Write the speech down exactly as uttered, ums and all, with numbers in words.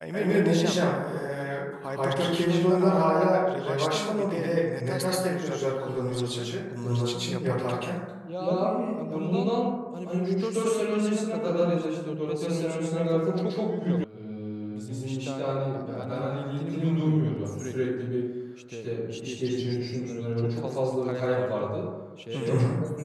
Emir, Emir ne diyeceğim? Ee, Hypercache'larda hala revaçta mı? Bir de Netas'ta güzel kullanıyoruz açı. Bunlar için yaparken. Ya abi bundan hani üç dört sene öncesine kadar ya da işte dört beş sene öncesine kadar çok çok büyük. Bizim işte hani ben ilgili durmuyordu. Sürekli bir işte işte geçeceğini düşündüğümde çok fazla kaynak vardı. Şey